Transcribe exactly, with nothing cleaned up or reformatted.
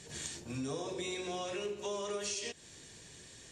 নবী মোর পরশ